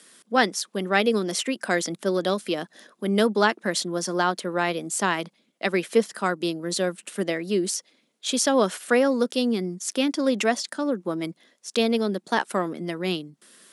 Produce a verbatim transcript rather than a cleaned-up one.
Once, when riding on the streetcars in Philadelphia, when no black person was allowed to ride inside, every fifth car being reserved for their use, she saw a frail-looking and scantily dressed colored woman standing on the platform in the rain.